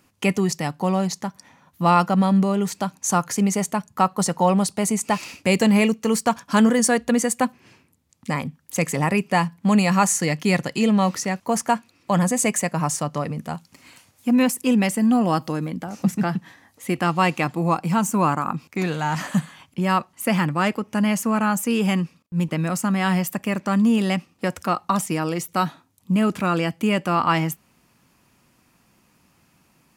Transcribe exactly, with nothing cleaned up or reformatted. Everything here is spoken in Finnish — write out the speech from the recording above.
Ketuista ja koloista, vaagamamboilusta, saksimisesta, kakkos- ja kolmospesistä, peiton heiluttelusta, hanurin soittamisesta. Näin. Seksillä riittää monia hassuja kiertoilmauksia, koska onhan se seksi aika hassua toimintaa. Ja myös ilmeisen noloa toimintaa, koska siitä on vaikea puhua ihan suoraan. Kyllä. Ja sehän vaikuttanee suoraan siihen, miten me osaamme aiheesta kertoa niille, jotka asiallista, neutraalia tietoa aiheesta